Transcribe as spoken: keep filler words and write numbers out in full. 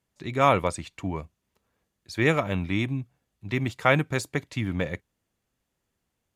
egal, was ich tue. Es wäre ein Leben, in dem ich keine Perspektive mehr erkenne.